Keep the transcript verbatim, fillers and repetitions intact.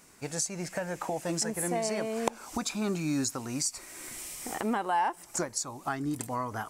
You get to see these kind of cool things like in a museum. Which hand do you use the least? My left. Good, so I need to borrow that